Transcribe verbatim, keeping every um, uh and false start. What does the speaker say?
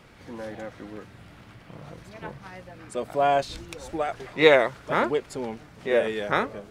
Tonight after work. Oh, cool. So flash, slap. Yeah. Like huh? Whip to him. Yeah, yeah. yeah. Huh? Okay.